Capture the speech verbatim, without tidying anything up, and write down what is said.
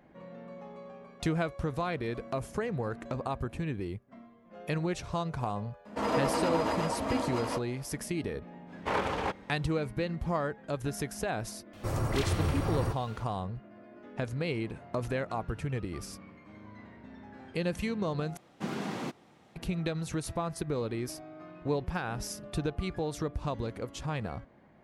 to have provided a framework of opportunity in which Hong Kong has so conspicuously succeeded, and to have been part of the success which the people of Hong Kong have made of their opportunities. In a few moments, the kingdom's responsibilities will pass to the People's Republic of China,